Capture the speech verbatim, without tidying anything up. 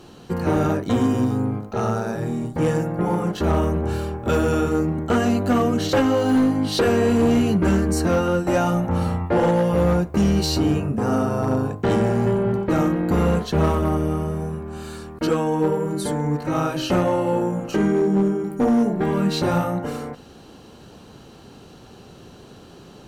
他因爱淹我肠，恩爱高深，谁能测量？我的心啊，应当歌唱。咒诅他手主我想。